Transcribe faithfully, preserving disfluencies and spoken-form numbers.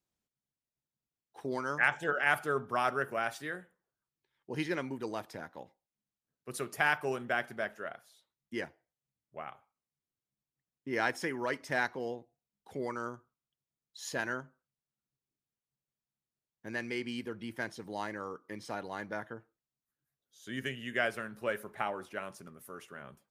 corner after after Broderick last year. Well, he's going to move to left tackle. But so tackle in back-to-back drafts. Yeah. Wow. Yeah, I'd say right tackle, corner, center, and then maybe either defensive line or inside linebacker. So you think you guys are in play for Powers Johnson in the first round?